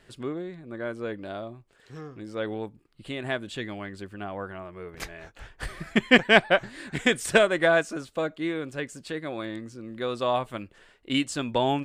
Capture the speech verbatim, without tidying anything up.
this movie? And the guy's like, no. And he's like, well, you can't have the chicken wings if you're not working on the movie, man. And so the guy says, fuck you, and takes the chicken wings and goes off and eats some bones